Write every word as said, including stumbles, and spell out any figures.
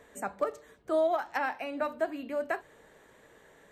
सब कुछ। तो एंड ऑफ द वीडियो तक